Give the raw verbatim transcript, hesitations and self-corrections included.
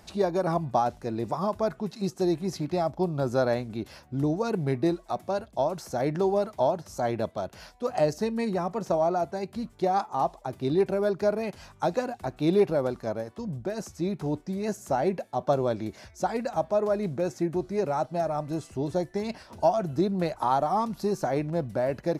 की अगर हम बात कर ले, वहाँ पर कुछ इस तरह की सीटें आपको नज़र आएंगी, लोअर, मिडिल, अपर और साइड लोअर और साइड अपर। तो ऐसे में यहाँ पर सवाल आता है कि क्या आप अकेले ट्रैवल कर रहे हैं? अगर अकेले ट्रैवल कर रहे हैं तो बेस्ट सीट होती है साइड अपर वाली। साइड अपर वाली बेस्ट सीट होती है, रात में आराम से सो सकते हैं और दिन में आराम से साइड में बैठ कर